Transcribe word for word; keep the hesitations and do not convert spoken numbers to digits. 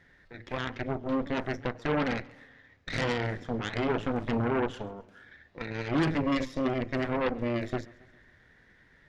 perché anche dopo l'ultima prestazione, eh, insomma, io sono timoroso. Eh, io ti dissi, ti ricordi, se